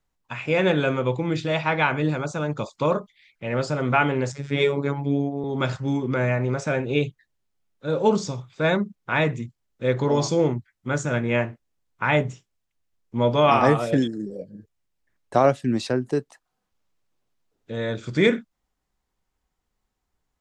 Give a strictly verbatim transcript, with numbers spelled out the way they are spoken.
احيانا لما بكون مش لاقي حاجه اعملها مثلا كفطار، يعني مثلا بعمل نسكافيه وجنبه مخبوق ما، يعني مثلا ايه، آه، قرصه، فاهم، عادي، آه، اه، كرواسون مثلا يعني، عادي الموضوع. عارف آه، ال... تعرف المشلتت؟ آه، الفطير.